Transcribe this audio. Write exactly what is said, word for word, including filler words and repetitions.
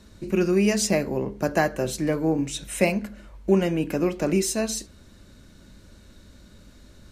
S'hi produïa sègol, patates, llegums, fenc, una mica d'hortalisses.